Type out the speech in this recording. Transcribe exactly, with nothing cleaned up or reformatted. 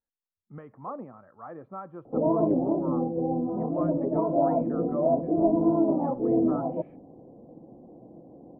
make money on it, right? It's not just to push for you want it to go green or go do, you know, research